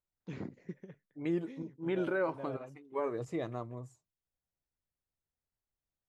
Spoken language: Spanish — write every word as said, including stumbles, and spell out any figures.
Mil, mil La, reos la contra gran. cien guardias, sí ganamos.